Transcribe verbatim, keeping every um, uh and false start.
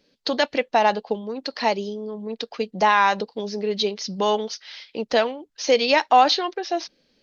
Tudo é preparado com muito carinho, muito cuidado, com os ingredientes bons. Então, seria ótimo para